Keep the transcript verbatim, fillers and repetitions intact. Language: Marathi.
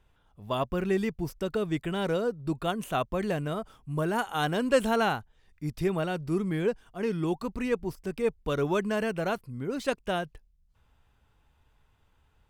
वापरलेली पुस्तकं विकणारं दुकान सापडल्यानं मला आनंद झाला. इथे मला दुर्मिळ आणि लोकप्रिय पुस्तके परवडणाऱ्या दरात मिळू शकतात.